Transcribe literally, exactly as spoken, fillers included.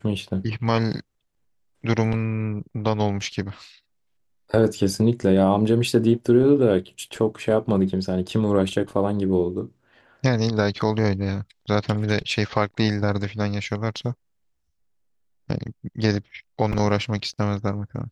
işte. İhmal durumundan olmuş gibi. Evet, kesinlikle ya, amcam işte deyip duruyordu da ç- çok şey yapmadı kimse, hani kim uğraşacak falan gibi oldu. Yani illaki oluyor öyle ya. Zaten bir de şey farklı illerde falan yaşıyorlarsa yani gelip onunla uğraşmak istemezler muhtemelen.